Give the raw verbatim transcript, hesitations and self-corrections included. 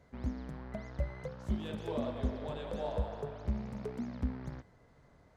Souviens-toi du roi des rois.